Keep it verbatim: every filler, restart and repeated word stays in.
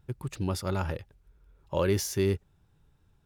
کچھ مسئلہ ہے اور اس سے